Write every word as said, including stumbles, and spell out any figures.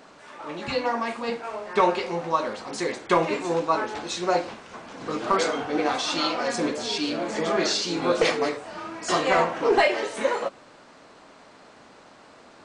When you get in our microwave, don't get multiple letters. I'm serious. Don't get multiple letters. She's like, for the person, maybe not she. I assume it's a she. It's really a she working at like some kind of.